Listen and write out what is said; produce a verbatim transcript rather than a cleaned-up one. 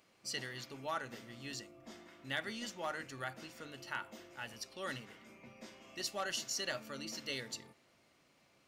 consider is the water that you're using. Never use water directly from the tap, as it's chlorinated. This water should sit out for at least a day or two.